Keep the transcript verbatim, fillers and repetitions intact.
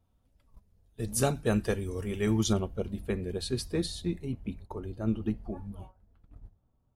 Le zampe anteriori le usano per difendere se stessi e i piccoli dando dei pugni.